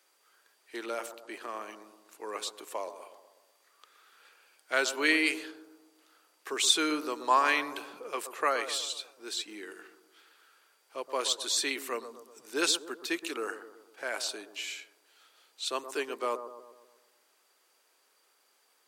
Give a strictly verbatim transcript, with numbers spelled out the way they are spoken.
he left behind for us to follow. As we pursue the mind of Christ this year, help us to see from this particular passage something about